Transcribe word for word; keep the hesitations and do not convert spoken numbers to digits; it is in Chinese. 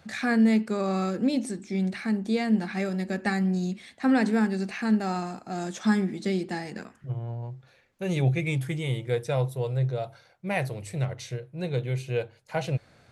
看那个密子君探店的，还有那个丹妮，他们俩基本上就是探的呃川渝这一带的。哦，那你我可以给你推荐一个叫做那个麦总去哪儿吃，那个就是它是。